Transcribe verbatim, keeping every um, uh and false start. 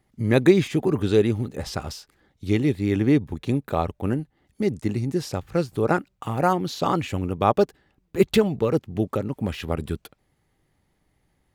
مےٚ گٔیۍ شکر گزٲری ہنٛد احساس ییٚلہ ریلوے بکنگ کارکُنن مےٚ دلہ ہنٛدس سفرس دوران آرام سان شۄنگنہٕ باپتھ پیٚٹھم برتھ بک کرنُک مشورٕ دیُت۔